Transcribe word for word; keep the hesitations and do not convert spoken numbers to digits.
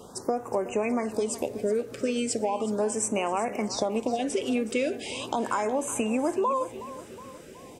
Facebook or join my Facebook group, please, Robin Moses Nail Art, and show me the ones that you do, and I will see you with more.